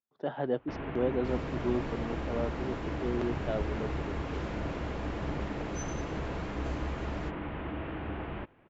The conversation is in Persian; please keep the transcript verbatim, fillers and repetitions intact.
هدفی است که باید ازت عبور کنی و تمرکزت رو توی روی تحولات بهتر.